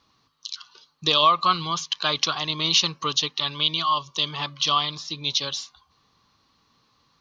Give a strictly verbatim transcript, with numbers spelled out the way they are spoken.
They work on most Kaito Animation projects and many of them have joint signatures.